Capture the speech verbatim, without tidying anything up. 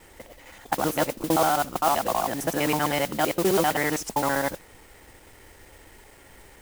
love all, and so we know that others for